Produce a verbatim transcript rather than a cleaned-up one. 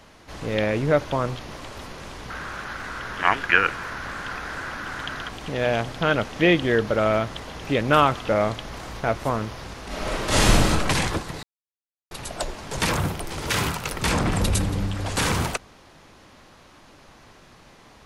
Yeah, you have fun. I'm good. Yeah, kind of figure, but uh, if you get knocked, uh, have fun.